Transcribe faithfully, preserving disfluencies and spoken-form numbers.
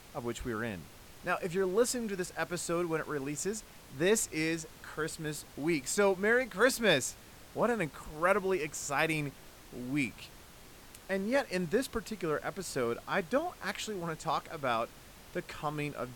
of which we were in. Now, if you're listening to this episode when it releases, this is Christmas week. So, Merry Christmas! What an incredibly exciting week. And yet, in this particular episode, I don't actually want to talk about the coming of